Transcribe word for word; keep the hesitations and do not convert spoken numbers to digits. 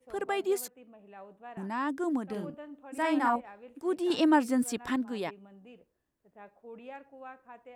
फोरबायदि सुबुङा गोमोदों, जायनाव गुदि इमारजेन्सि फान्ड गैया।